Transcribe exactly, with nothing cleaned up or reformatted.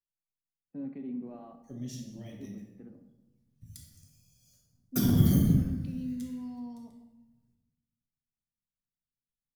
スノーケリングは permission よく granted. 行ってるの？スノーケリングは